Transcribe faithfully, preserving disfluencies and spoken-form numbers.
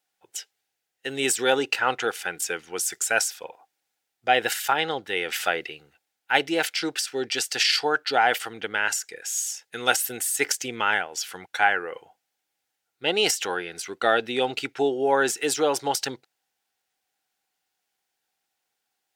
and the Israeli counteroffensive was successful. By the final day of fighting, I D F troops were just a short drive from Damascus, and less than sixty miles from Cairo. Many historians regard the Yom Kippur War as Israel's most important